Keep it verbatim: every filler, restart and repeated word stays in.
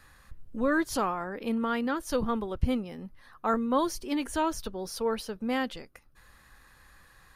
Words are, in my not-so-humble opinion, our most inexhaustible source of magic.